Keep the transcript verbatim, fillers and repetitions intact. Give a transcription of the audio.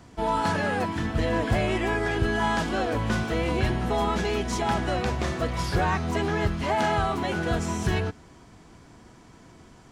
Water, they're hater and lover, they inform each other, attract and repel, make us sick.